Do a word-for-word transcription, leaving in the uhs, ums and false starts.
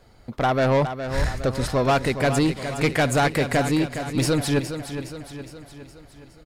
pravého tohto slova, kekadzi, kekadza, kekadzi. Myslím si, že